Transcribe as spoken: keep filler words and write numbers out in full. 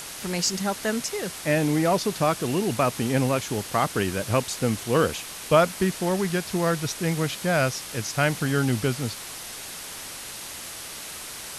information to help them too. And we also talk a little about the intellectual property that helps them flourish. But before we get to our distinguished guests, it's time for your new business.